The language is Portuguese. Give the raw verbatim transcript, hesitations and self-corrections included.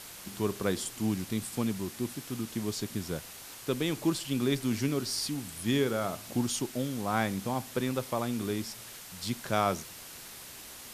monitor para estúdio, tem fone Bluetooth e tudo o que você quiser. Também o curso de inglês do Júnior Silveira, curso online. Então aprenda a falar inglês de casa.